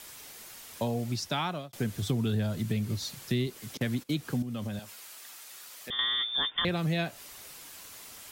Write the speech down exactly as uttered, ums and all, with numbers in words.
Og vi starter også med en personlighed her i Bengals. Det kan vi ikke komme ud, når han er. Det taler om her